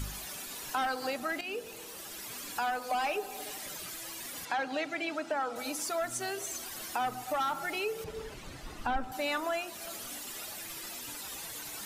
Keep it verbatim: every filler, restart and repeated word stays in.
our liberty, our life, our liberty with our resources, our property, our family,